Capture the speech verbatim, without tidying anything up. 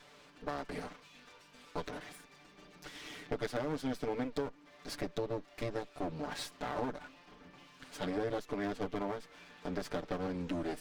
va a peor, otra vez. Lo que sabemos en este momento es que todo queda como hasta ahora. Sanidad y las comunidades autónomas han descartado endurecer